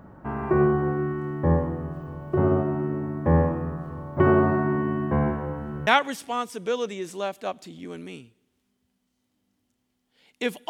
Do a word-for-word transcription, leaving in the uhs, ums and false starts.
That responsibility is left up to you and me. If